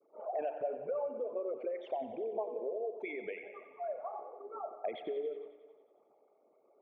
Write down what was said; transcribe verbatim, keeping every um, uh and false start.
En een geweldige reflex van doelman Rolf Pierbeek. Hij speelde